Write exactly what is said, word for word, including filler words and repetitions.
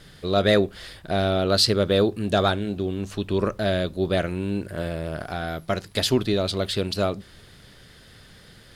la veu, eh, la seva veu davant d'un futur eh, govern eh, eh, per, que surti de les eleccions del